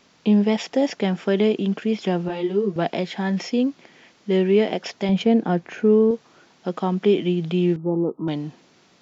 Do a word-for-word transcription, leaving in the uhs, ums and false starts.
investors can further increase their value by enhancing the rear extension or through A complete redevelopment